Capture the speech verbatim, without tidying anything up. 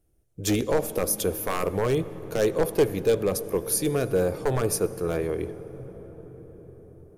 Ĝi oftas ĉe farmoj kaj ofte videblas proksime de homaj setlejoj.